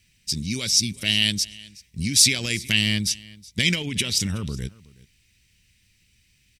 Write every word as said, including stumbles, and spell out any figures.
And U S C fans, and U C L A fans, they know who Justin Herbert is.